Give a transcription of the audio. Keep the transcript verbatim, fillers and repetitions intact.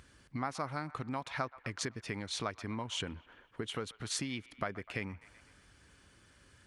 Mazarin could not help exhibiting a slight emotion, which was perceived by the king.